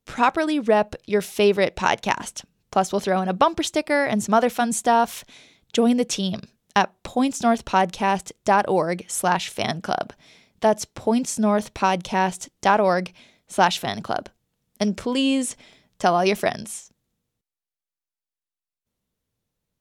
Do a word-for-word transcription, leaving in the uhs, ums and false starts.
properly rep your favorite podcast. Plus, we'll throw in a bumper sticker and some other fun stuff. Join the team at pointsnorthpodcast.org slash fan club. That's pointsnorthpodcast.org slash fan club. And please tell all your friends.